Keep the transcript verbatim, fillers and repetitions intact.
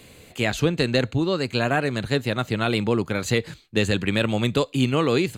que a su entender pudo declarar emergencia nacional e involucrarse desde el primer momento y no lo hizo.